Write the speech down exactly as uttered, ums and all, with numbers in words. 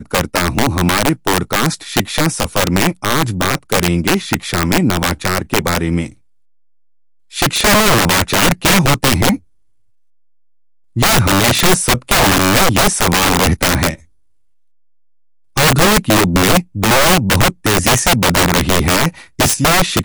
करता हूं। हमारे पॉडकास्ट शिक्षा सफर में आज बात करेंगे शिक्षा में नवाचार के बारे में। शिक्षा में नवाचार क्या होते हैं? यह हमेशा सबके मन में यह सवाल रहता है। आधुनिक युग में दुनिया बहुत तेजी से बदल रही है, इसलिए